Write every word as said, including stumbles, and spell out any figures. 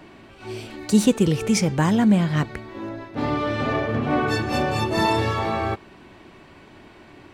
και είχε τυλιχτεί σε μπάλα με αγάπη.